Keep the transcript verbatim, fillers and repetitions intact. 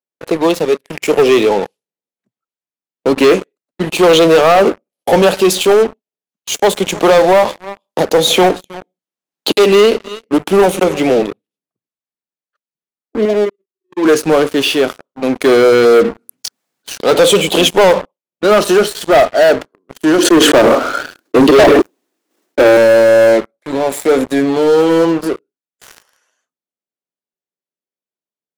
catégorie, ça va être culture G, Léandre. Ok. Culture générale. Première question. Je pense que tu peux l'avoir. Attention. Quel est le plus long fleuve du monde? Ouh, laisse-moi réfléchir. Donc, euh... attention, tu triches pas. Hein. Non, non, je te jure, je triche pas. Eh, je te jure, je triche pas. Donc, euh... plus grand fleuve du monde.